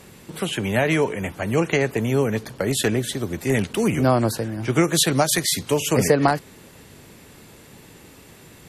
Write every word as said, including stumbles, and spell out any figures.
otro seminario en español que haya tenido en este país el éxito que tiene el tuyo. No, no sé. No. Yo creo que es el más exitoso. Es el más...